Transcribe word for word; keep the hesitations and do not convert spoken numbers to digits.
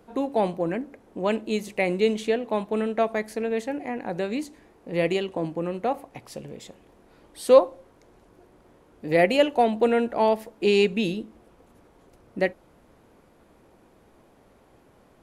two component, one is tangential component of acceleration and other is radial component of acceleration. So radial component of A B, that